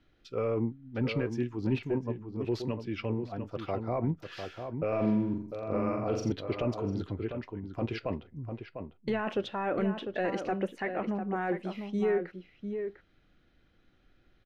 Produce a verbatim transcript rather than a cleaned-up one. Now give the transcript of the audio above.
äh, Menschen erzählt, wo sie nicht wussten, wo sie nicht wussten, ob sie schon einen Vertrag haben, ähm, äh, als mit Bestandskunden, diese konkreten Kunden. Fand ich spannend. Fand ich spannend. Ja, total. Und ja, total. Äh, ich glaube, das zeigt auch nochmal, wie viel, wie viel